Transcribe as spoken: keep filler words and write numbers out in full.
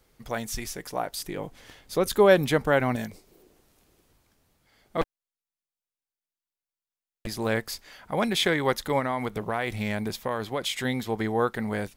I'm playing c six lap steel. So let's go ahead and jump right on in. Okay. These licks. I wanted to show you what's going on with the right hand as far as what strings we'll be working with.